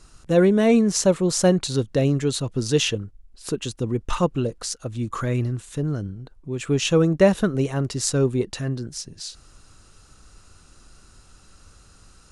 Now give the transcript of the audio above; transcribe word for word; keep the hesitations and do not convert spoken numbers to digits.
There remain several centres of dangerous opposition, such as the republics of Ukraine and Finland, which were showing definitely anti-Soviet tendencies.